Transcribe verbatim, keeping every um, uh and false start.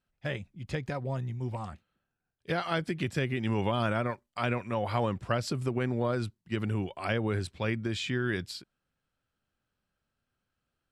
hey, you take that one and you move on. Yeah, I think you take it and you move on. I don't I don't know how impressive the win was, given who Iowa has played this year. It's